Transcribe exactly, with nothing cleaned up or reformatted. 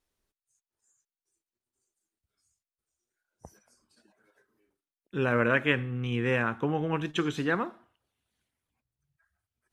La verdad que ni idea. ¿Cómo, cómo has dicho que se llama?